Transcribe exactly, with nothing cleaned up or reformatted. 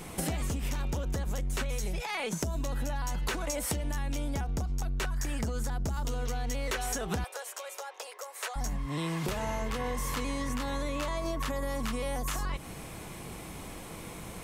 Весь хип-хоп будто в теле. Бомба-хлад, курицы на меня. Бегу за Пабло, run it up. Собраться сквозь лап и go fuck. Благо связной, но я не продавец.